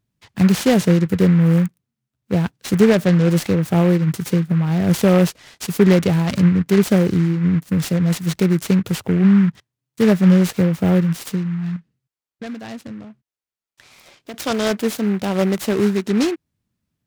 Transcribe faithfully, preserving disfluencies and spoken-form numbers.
engagere sig i det på den måde. Ja, så det er i hvert fald noget, der skaber farveidentitet for mig. Og så også selvfølgelig, at jeg har en deltaget i en, en masse forskellige ting på skolen. Det er i hvert fald noget, der skaber farveidentitet for mig. Hvad med dig, Sandra? Jeg tror noget af det, som der har været med til at udvikle min